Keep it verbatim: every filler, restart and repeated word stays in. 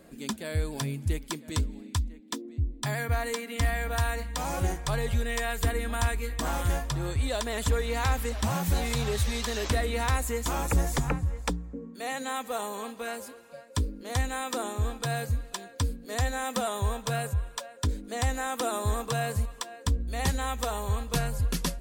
You can carry when you taking pick. Everybody eating everybody. All the juniors at the market. Do eat a man, show you half it. See you in the streets and they tell you houses. Man, I'm for one person. Man, I'm for one person. Man, I'm for one person. Man, I'm for one person. Man, I'm for one person.